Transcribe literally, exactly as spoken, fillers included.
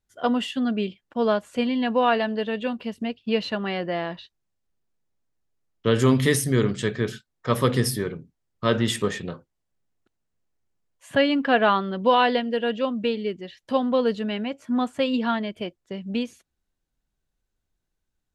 Ama şunu bil, Polat, seninle bu alemde racon kesmek yaşamaya değer. Racon kesmiyorum Çakır. Kafa kesiyorum. Hadi iş başına. Sayın Karahanlı, bu alemde racon bellidir. Tombalacı Mehmet masaya ihanet etti. Biz